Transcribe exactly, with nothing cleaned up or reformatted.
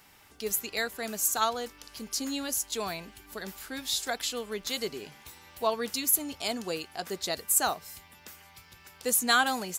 gives the airframe a solid, continuous join for improved structural rigidity while reducing the end weight of the jet itself. This not only